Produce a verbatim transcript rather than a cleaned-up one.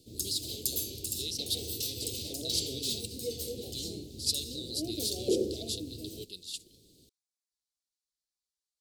Today's episode will cover what else going on in cyclones, the exposure reduction in the wood industry.